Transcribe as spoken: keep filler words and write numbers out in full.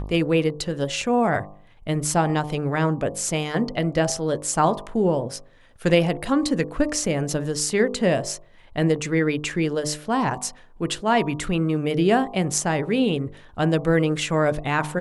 They waded to the shore and saw nothing round but sand and desolate salt pools, for they had come to the quicksands of the Syrtis and the dreary treeless flats which lie between Numidia and Cyrene on the burning shore of Africa.